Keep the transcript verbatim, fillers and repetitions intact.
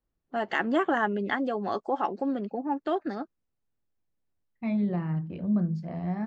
và cảm giác là mình ăn dầu mỡ cổ họng của mình cũng không tốt nữa. Hay là kiểu mình sẽ